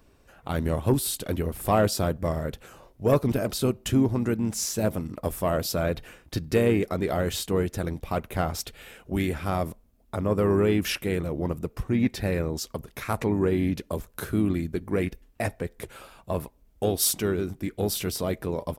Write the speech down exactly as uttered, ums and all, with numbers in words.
I'm your host and your Fireside Bard. Welcome to episode two hundred seven of Fireside. Today on the Irish Storytelling Podcast, we have another Rave Scéala, one of the pre-tales of the cattle raid of Cooley, the great epic of Ulster, the Ulster cycle of